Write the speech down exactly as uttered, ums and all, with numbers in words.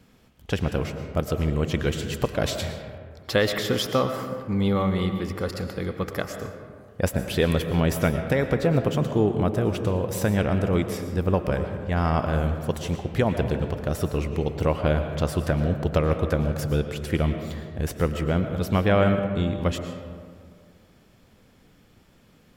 Cześć Mateusz, bardzo mi miło Cię gościć w podcaście. Cześć Krzysztof, miło mi być gościem Twojego podcastu. Jasne, przyjemność po mojej stronie. Tak jak powiedziałem na początku, Mateusz to senior Android developer. Ja w odcinku piątym tego podcastu, to już było trochę czasu temu, półtora roku temu, jak sobie przed chwilą sprawdziłem, rozmawiałem i właśnie